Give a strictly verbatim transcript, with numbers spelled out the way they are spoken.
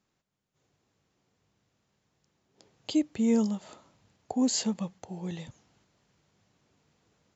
кипелов косово поле